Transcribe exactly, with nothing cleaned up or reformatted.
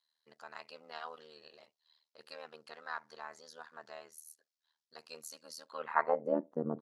إن كان عاجبني أوي ال الكيميا بين كريم عبد العزيز وأحمد عز، لكن سيكو سيكو والحاجات ديّة ما